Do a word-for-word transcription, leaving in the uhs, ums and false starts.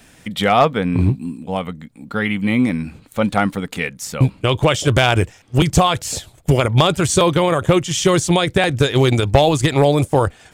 Good job, and mm-hmm. we'll have a great evening and fun time for the kids. So no question about it. We talked, what, a month or so ago in our coaches show or something like that, when the ball was getting rolling for